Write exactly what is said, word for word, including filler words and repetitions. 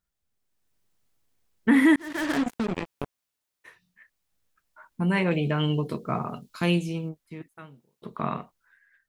花より団子とか、怪人じゅうさん号とか、